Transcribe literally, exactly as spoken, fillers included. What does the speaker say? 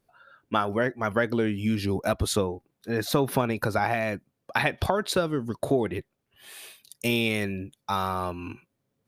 my reg- my regular usual episode. And it's so funny because I had I had parts of it recorded, and um